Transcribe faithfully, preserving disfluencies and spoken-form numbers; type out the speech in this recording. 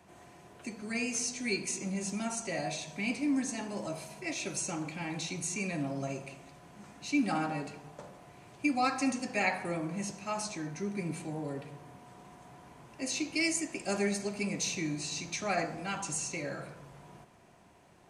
The gray streaks in his mustache made him resemble a fish of some kind she'd seen in a lake. She nodded. He walked into the back room, his posture drooping forward. As she gazed at the others looking at shoes, she tried not to stare.